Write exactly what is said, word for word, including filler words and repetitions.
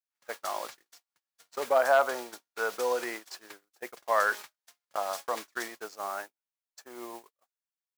technologies. So by having the ability to take apart uh, from three D design to